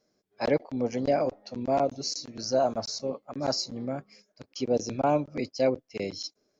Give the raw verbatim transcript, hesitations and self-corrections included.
Ariko umujinya utuma dusubiza amaso inyuma tukibaza impamvu icyawuteye.